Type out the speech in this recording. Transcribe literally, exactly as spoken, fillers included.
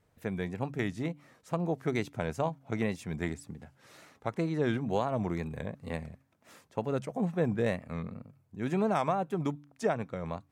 에프엠 대행진 홈페이지 선곡표 게시판에서 확인해 주시면 되겠습니다. 박대기 기자 요즘 뭐 하나 모르겠네. 예. 저보다 조금 후배인데, 음, 요즘은 아마 좀 높지 않을까요, 막.